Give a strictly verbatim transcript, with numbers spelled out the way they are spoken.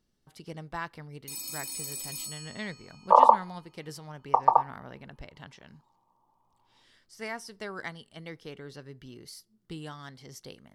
to get him back and redirect his attention in an interview, which is normal. If a kid doesn't want to be there, they're not really going to pay attention. So they asked if there were any indicators of abuse beyond his statement.